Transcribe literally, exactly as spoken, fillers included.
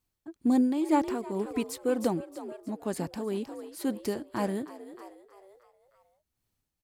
मोननै जाथावगौ पिट्सफोर दं, मख'जाथावयै शुद्ध आरो